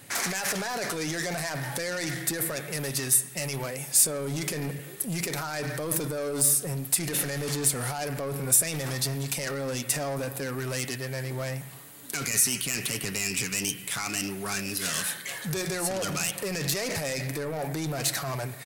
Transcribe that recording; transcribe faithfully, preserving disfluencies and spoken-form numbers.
mathematically, you're going to have very different images anyway. So you can you could hide both of those in two different images or hide them both in the same image, and you can't really tell that they're related in any way. Okay, so you can't take advantage of any common runs of there, there won't, byte. In a JPEG, there won't be much common.